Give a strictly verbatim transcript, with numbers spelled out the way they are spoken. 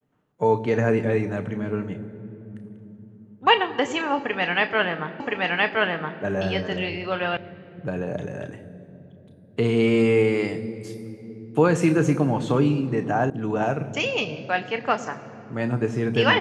¿O quieres adi- adivinar primero el mío? Bueno, decime vos primero, no hay problema. Primero, no hay problema. Dale, Y yo dale, te lo dale. digo luego. Dale, dale, dale. Eh, Puedo decirte así como soy de tal lugar, Sí, cualquier cosa. menos decirte Igual